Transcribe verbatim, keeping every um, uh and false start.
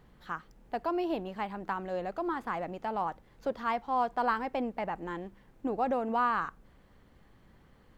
ค่ะแต่ก็ไม่เห็นมีใครทำตามเลยแล้วก็มาสายแบบนี้ตลอดสุดท้ายพอตารางไม่เป็นไปแบบนั้นหนูก็โดนว่า